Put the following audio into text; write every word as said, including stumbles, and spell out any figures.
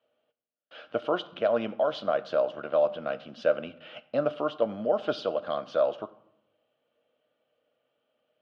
The first gallium arsenide cells were developed in nineteen seventy, and the first amorphous silicon cells were